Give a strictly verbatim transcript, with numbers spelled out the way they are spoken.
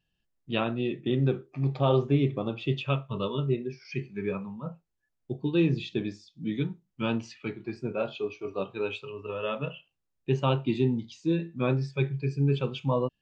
Yani benim de bu tarz değil. Bana bir şey çarpmadı ama benim de şu şekilde bir anım var. Okuldayız işte biz bir gün. Mühendislik fakültesinde ders çalışıyoruz arkadaşlarımızla beraber. Ve saat gecenin ikisi mühendislik fakültesinde çalışma alanı.